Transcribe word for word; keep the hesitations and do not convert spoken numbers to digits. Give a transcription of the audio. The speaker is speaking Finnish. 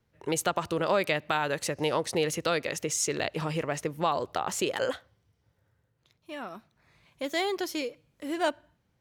missä tapahtuu ne oikeat päätökset, niin onko niillä sit oikeasti sille ihan hirveästi valtaa siellä? Joo. Ja toi on tosi hyvä